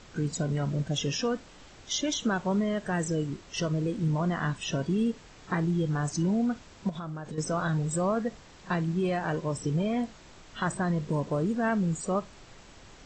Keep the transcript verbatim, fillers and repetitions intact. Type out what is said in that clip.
بریتانیا منتشر شد، شش مقام قضایی شامل ایمان افشاری، علی مظلوم، محمد رضا عموزاد، علی القاسمی، حسن بابایی و موسی